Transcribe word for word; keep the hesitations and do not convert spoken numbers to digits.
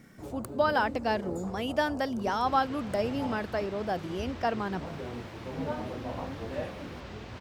Football ಆಟಗಾರ್ರು ಮೈದಾನ್ದಲ್ಲಿ ಯಾವಾಗ್ಲೂ diving ಮಾಡ್ತಾ ಇರೋದು ಅದೇನ್ ಕರ್ಮನಪ.